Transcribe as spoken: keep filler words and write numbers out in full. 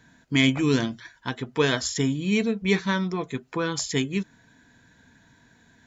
me ayudan a que pueda seguir viajando, a que pueda seguir